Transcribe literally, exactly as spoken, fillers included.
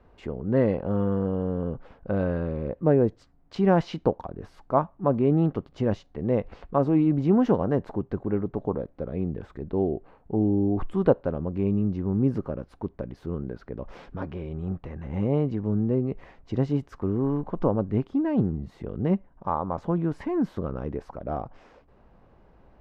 しょうね。うーん、えー、まあ、いわゆるチラシとかですか。まあ、芸人にとってチラシってね、まあ、そういう事務所がね、作ってくれるところやったらいいんですけど、普通だったらまあ芸人自分自ら作ったりするんですけど、まあ、芸人ってね、自分でチラシ作ることはまあできないんですよね。あまあそういうセンスがないですから、